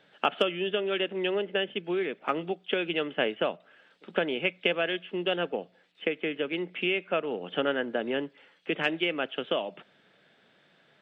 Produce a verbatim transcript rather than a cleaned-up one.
앞서 윤석열 대통령은 지난 십오일 광복절 기념사에서 북한이 핵 개발을 중단하고 실질적인 비핵화로 전환한다면 그 단계에 맞춰서